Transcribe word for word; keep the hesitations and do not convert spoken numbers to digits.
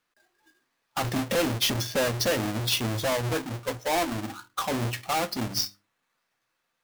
At the age of thirteen, she was already performing at college parties.